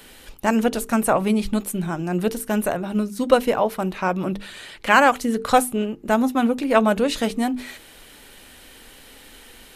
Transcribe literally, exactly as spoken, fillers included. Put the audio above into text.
dann wird das Ganze auch wenig Nutzen haben. Dann wird das Ganze einfach nur super viel Aufwand haben. Und gerade auch diese Kosten, da muss man wirklich auch mal durchrechnen.